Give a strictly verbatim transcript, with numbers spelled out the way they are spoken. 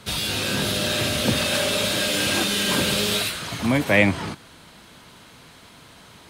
Mới tiền.